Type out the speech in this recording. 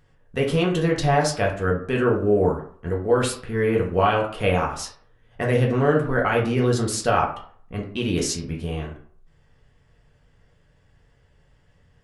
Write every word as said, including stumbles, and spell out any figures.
They came to their task after a bitter war and a worse period of wild chaos, and they had learned where idealism stopped and idiocy began.